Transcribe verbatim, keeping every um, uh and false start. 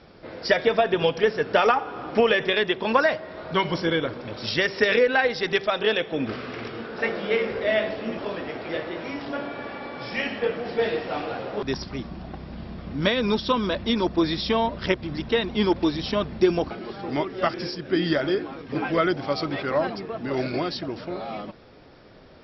Chacun va démontrer ses talents pour l'intérêt des Congolais. Donc vous serez là? Je serai là et je défendrai le Congo. Ce qui est une forme de clientélisme, juste pour faire les semblables. D'esprit. Mais nous sommes une opposition républicaine, une opposition démocratique. Participer, y aller, vous pouvez aller de façon différente, mais au moins sur le fond.